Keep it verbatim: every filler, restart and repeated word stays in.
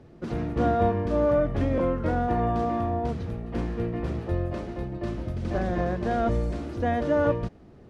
Stand up, stand up.